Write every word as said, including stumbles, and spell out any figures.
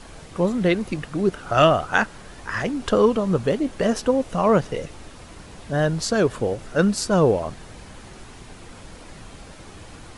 It wasn't anything to do with her. I'm told on the very best authority. And so forth, and so on.